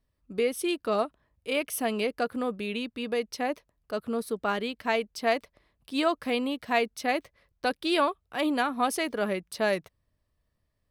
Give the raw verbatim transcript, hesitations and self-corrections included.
बेसी कऽ एक सङ्गे कखनो बीड़ी पीबैत छथि, कखनो सुपारी खाइत छथि, कियो खैनी खाइत छथि तँ कियो एहिना हँसैत रहैत छथि।